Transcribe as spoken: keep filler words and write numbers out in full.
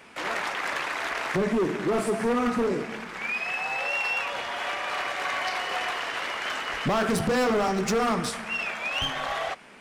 Thank you. Russell Ferrante. Marcus Baylor on the drums.